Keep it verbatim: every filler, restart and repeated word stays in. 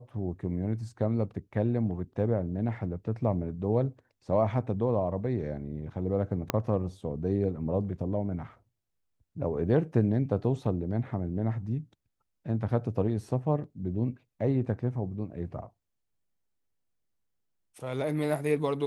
وكوميونيتيز كاملة بتتكلم وبتتابع المنح اللي بتطلع من الدول، سواء حتى الدول العربية. يعني خلي بالك ان قطر، السعودية، الامارات بيطلعوا منح. لو قدرت ان انت توصل لمنحة من المنح دي، انت خدت طريق السفر بدون اي تكلفة وبدون اي تعب. فلا المنح ديت برضو